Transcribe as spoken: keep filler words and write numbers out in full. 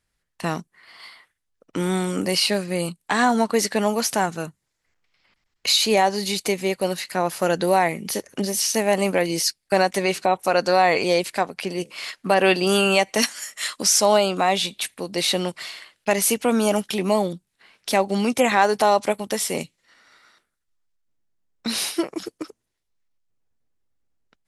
Tá. Hum, deixa eu ver. Ah, uma coisa que eu não gostava. Chiado de T V quando ficava fora do ar. Não sei, não sei se você vai lembrar disso. Quando a T V ficava fora do ar e aí ficava aquele barulhinho e até o som e a imagem, tipo, deixando. Parecia pra mim era um climão que algo muito errado tava pra acontecer.